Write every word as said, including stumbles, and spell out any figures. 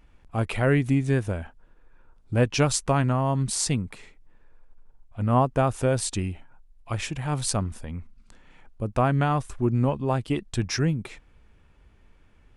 I carry thee thither. Let just thine arm sink. And art thou thirsty? I should have something, but thy mouth would not like it to drink.